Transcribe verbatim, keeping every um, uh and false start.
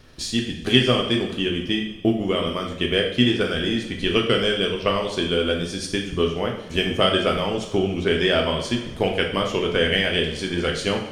puis de présenter nos priorités au gouvernement du Québec, qui les analyse, puis qui reconnaît l'urgence et le, la nécessité du besoin, vient nous faire des annonces pour nous aider à avancer, puis concrètement sur le terrain à réaliser des actions